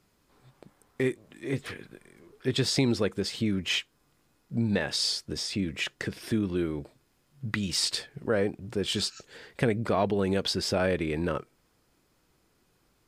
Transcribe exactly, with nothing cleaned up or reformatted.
it it it just seems like this huge mess, this huge Cthulhu beast, right? That's just kind of gobbling up society and not